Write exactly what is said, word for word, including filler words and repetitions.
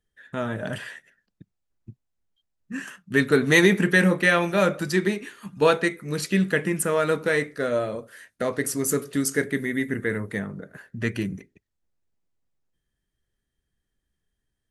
हाँ यार, बिल्कुल मैं भी प्रिपेयर होके आऊंगा, और तुझे भी बहुत एक मुश्किल कठिन सवालों का एक टॉपिक्स वो सब चूज करके मैं भी प्रिपेयर होके आऊंगा। देखेंगे।